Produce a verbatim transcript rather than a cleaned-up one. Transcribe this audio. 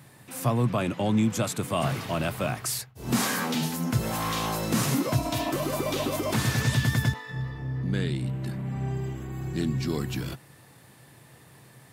Followed by an all-new Justified on F X. Made in Georgia.